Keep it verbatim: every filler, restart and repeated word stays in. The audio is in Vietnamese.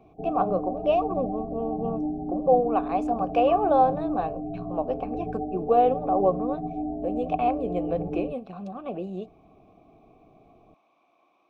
cái mọi người cũng gán cũng bu lại xong rồi kéo lên á, mà một cái cảm giác cực kỳ quê đúng đậu quần luôn á. Tự nhiên cái Ám nhìn nhìn mình kiểu như trời, nhỏ này bị gì